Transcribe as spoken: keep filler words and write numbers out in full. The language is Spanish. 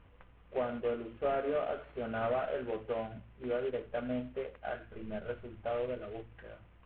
Cuando el usuario accionaba el botón, iba directamente al primer resultado de la búsqueda.